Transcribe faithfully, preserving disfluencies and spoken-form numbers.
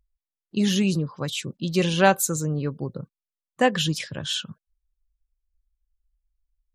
И жизнь ухвачу, и держаться за нее буду. Так жить хорошо.